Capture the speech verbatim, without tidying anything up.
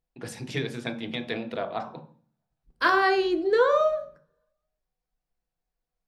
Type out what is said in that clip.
¿Nunca has sentido ese sentimiento en un trabajo? ¡Ay, no!